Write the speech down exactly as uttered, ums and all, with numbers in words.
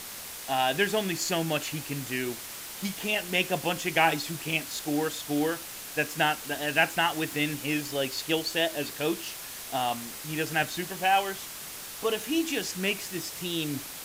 Uh, there's only so much he can do. He can't make a bunch of guys who can't score score. That's not that's not within his like skill set as a coach. Um, he doesn't have superpowers. But if he just makes this team